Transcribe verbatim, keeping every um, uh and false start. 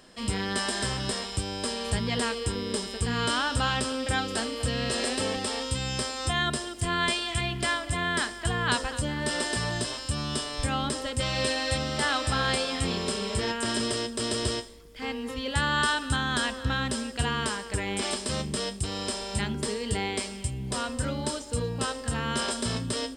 สัญลักษณ์คู่สถาบันเราสรรเสริญนำชัยให้ก้าวหน้ากล้าเผชิญพร้อมจะเดินก้าวไปให้นิรันดร์แท่นศิลามาดมั่นกล้าแกร่งหนังสือแหล่งความรู้สู่ความคลัง